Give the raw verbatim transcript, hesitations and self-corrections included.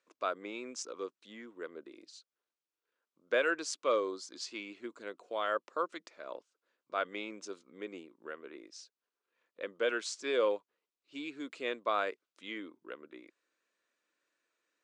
by means of a few remedies. Better disposed is he who can acquire perfect health by means of many remedies, and better still, he who can by few remedies.